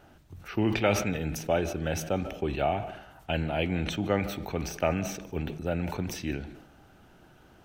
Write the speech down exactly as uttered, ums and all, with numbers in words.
Schulklassen in zwei Semestern pro Jahr einen eigenen Zugang zu Konstanz und seinem Konzil.